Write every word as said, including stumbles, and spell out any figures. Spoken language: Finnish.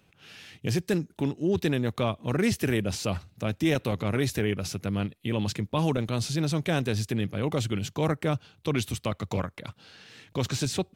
Ja sitten kun uutinen, joka on ristiriidassa, tai tieto, joka on ristiriidassa tämän Elon Muskin pahuuden kanssa, siinä se on käänteisesti niin päin. Julkaisukynnys korkea, todistustaakka korkea. Koska se